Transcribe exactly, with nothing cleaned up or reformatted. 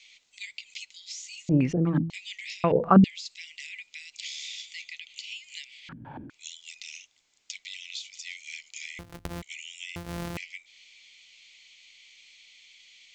Where can people see these? I mean, I wonder how others found out about them so they could obtain them. Well, Linda, to be honest with you, I, I would only